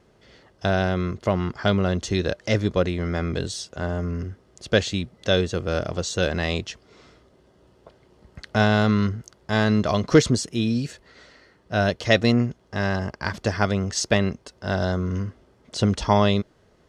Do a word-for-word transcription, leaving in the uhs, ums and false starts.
um, from Home Alone two that everybody remembers, um, especially those of a of a certain age. Um, and on Christmas Eve, uh, Kevin, uh, after having spent um, some time